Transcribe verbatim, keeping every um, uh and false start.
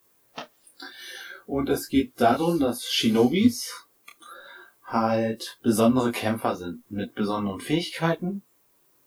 Und es geht darum, dass Shinobis halt besondere Kämpfer sind, mit besonderen Fähigkeiten.